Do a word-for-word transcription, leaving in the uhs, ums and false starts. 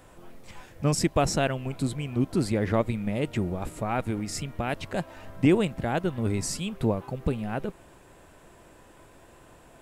Não se passaram muitos minutos e a jovem médium, afável e simpática, deu entrada no recinto acompanhada